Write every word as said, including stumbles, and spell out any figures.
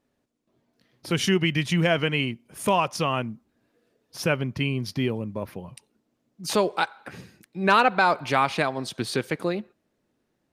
So, Shuby, did you have any thoughts on seventeen's deal in Buffalo? So, uh, not about Josh Allen specifically,